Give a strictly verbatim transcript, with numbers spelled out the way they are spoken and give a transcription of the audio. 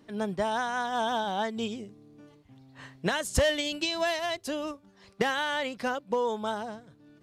na ndani na selingi wetu ndani kaboma